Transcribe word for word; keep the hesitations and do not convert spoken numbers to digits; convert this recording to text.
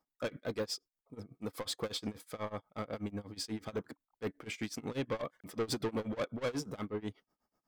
I, I guess the first question, if uh, I mean, obviously you've had a big push recently, but for those that don't know, what what is Danbury?